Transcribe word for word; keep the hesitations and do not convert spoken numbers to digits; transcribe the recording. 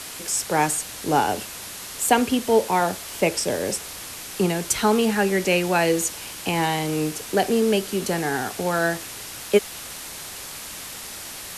express love. Some people are fixers. You know, tell me how your day was and let me make you dinner, or